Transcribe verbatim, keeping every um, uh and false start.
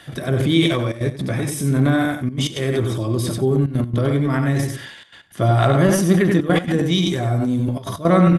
انا في اوقات بحس ان انا مش قادر خالص اكون متواجد مع ناس، فانا بحس فكره الوحده دي يعني مؤخرا